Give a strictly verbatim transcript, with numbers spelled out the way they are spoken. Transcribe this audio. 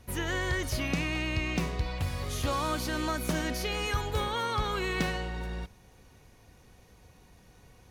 自己说什么自己永不